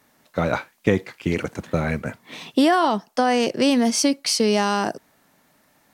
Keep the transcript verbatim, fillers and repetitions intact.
ja keikkakiirettä tätä ennen. Joo, toi viime syksy ja